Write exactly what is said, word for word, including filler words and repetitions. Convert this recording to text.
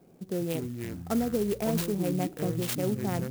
A megyei első hely megszerzése után